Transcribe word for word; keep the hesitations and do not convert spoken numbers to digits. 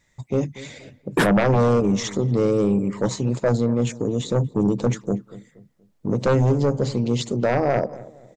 Porque eu trabalhei, estudei, consegui fazer minhas coisas tranquilo. Então, tipo, muitas vezes eu conseguia estudar,